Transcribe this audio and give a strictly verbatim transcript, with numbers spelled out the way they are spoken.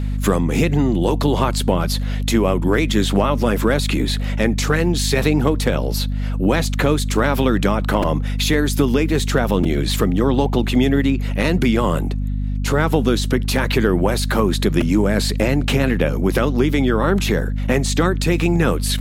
From hidden local hotspots to outrageous wildlife rescues and trend-setting hotels, West Coast Traveler dot com shares the latest travel news from your local community and beyond. Travel the spectacular west coast of the U S and Canada without leaving your armchair and start taking notes